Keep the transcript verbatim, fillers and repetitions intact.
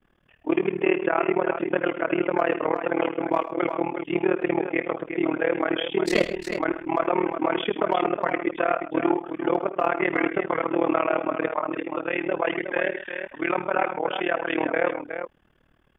ഗുരുവിന്റെ ജാതിമത ചിന്തകൾക്ക് അതീതമായ പ്രവർത്തനങ്ങൾക്കും വാക്കുകൾക്കും ജീവിതത്തിനുമൊക്കെ പ്രസക്തിയുണ്ട്. മനുഷ്യന്റെ മതം മനുഷ്യത്വമാണെന്ന് പഠിപ്പിച്ച ഗുരു ലോകത്താകെ വെളിച്ചം പകർന്നുവെന്നാണ് മന്ത്രി പറഞ്ഞിരിക്കുന്നത്. ഇന്ന് വൈകിട്ട് വിളംബര ഘോഷയാത്രയുണ്ട്.